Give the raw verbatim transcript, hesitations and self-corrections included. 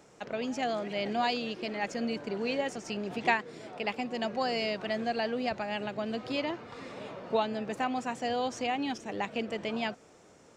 La provincia donde no hay generación distribuida, eso significa que la gente no puede prender la luz y apagarla cuando quiera. Cuando empezamos hace doce años, la gente tenía